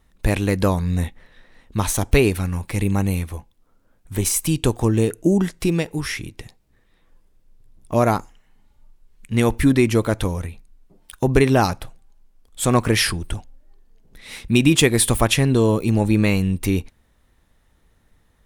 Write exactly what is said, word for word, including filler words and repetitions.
per le donne, ma sapevano che rimanevo, vestito con le ultime uscite. Ora ne ho più dei giocatori, ho brillato, sono cresciuto. Mi dice che sto facendo i movimenti.